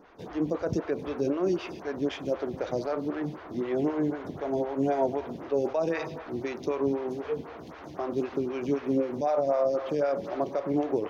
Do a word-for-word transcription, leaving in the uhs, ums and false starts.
Și din păcate pierdut de noi și cred eu și datorită hazardului, ghinionului, pentru că noi am avut două bare, în viitorul Pandurii Târgu Jiu din bara aceea a marcat primul gol.